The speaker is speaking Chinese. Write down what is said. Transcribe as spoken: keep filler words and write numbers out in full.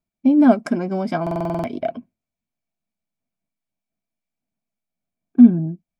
诶，那可能跟我想的不太一样。嗯。